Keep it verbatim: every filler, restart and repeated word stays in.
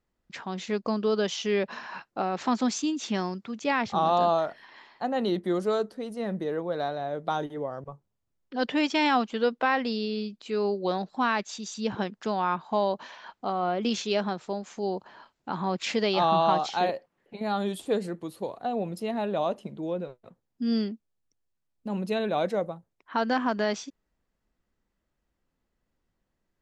城市更多的是，呃，放松心情、度假什么的。啊，哎，那你比如说推荐别人未来来巴黎玩吗？那推荐呀，我觉得巴黎就文化气息很重，然后呃历史也很丰富，然后吃的也很好啊，吃。哎，听上去确实不错。哎，我们今天还聊的挺多的，嗯，那我们今天就聊到这儿吧。好的好的，谢